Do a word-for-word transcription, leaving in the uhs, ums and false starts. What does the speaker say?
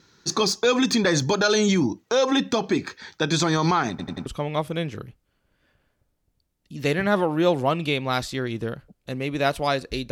Discuss everything that is bothering you, every topic that is on your mind. He was coming off an injury. They didn't have a real run game last year either, and maybe that's why his eight